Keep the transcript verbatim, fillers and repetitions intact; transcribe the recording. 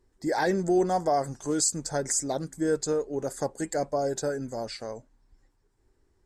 Die Einwohner waren größtenteils Landwirte oder Fabrikarbeiter in Warschau.